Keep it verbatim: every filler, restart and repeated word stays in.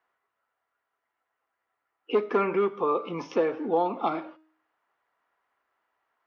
Hickenlooper himself won an